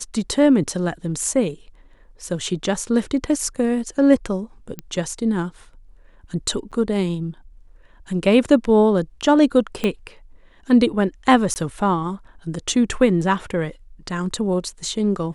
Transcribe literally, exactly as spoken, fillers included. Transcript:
determined to let them see, so she just lifted her skirt a little, but just enough, and took good aim, and gave the ball a jolly good kick, and it went ever so far, and the two twins after it, down towards the shingle.